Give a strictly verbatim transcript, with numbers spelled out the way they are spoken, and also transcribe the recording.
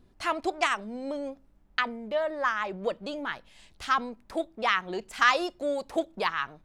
ทำทุกอย่างมึง underline wording ใหม่ทำทุกอย่างหรือใช้กูทุกอย่าง